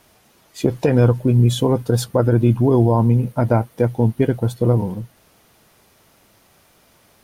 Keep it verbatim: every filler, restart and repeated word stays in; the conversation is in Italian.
Si ottennero quindi solo tre squadre di due uomini adatte a compiere questo lavoro.